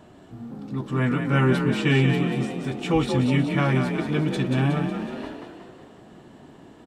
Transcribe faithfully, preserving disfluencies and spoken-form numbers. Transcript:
Looked around at various machines. The choice in the U K is a bit limited now.